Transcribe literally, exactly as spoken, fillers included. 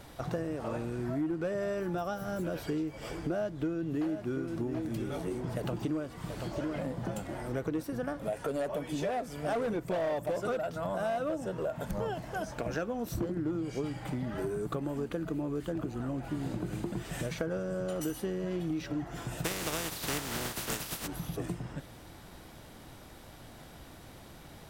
Par terre, une belle m'a ramassé, m'a donné de beaux baisers. C'est la Tonkinoise. Vous la connaissez celle-là? Bah, je connais la Tonkinoise. Ah oui, mais pas, pas, pas celle-là, non. Ah bon, celle-là. Quand j'avance, elle le recule. Comment veut-elle, comment veut-elle que je l'encule? La chaleur de ses nichons fait dresser mon saucisson.